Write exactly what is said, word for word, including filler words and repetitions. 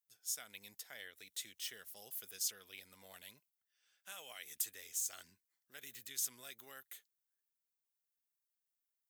sounding entirely too cheerful for this early in the morning. "How are you today, son? Ready to do some legwork?"